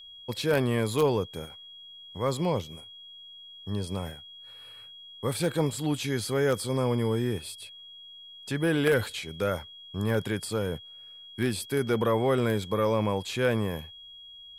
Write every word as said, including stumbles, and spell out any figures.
Молчание золота. Возможно. Не знаю. Во всяком случае, своя цена у него есть. Тебе легче, да, не отрицаю. Ведь ты добровольно избрала молчание.